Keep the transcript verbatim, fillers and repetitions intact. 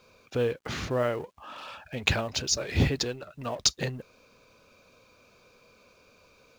the throw encounters a hidden knot in